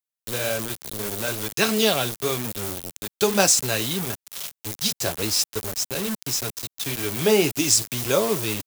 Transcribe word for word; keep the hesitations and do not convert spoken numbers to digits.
la, le, la, le dernier album de, de Thomas Naïm, le guitariste Thomas Naïm, qui s'intitule May This Be Love, et